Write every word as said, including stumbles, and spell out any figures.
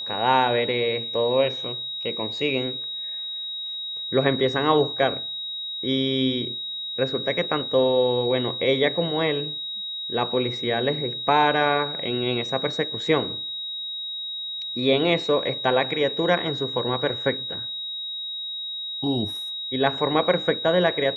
cadáveres, todo eso que consiguen, los empiezan a buscar. Y resulta que tanto, bueno, ella como él, la policía les dispara en, en esa persecución. Y en eso está la criatura en su forma perfecta. Uf. Y la forma perfecta de la criatura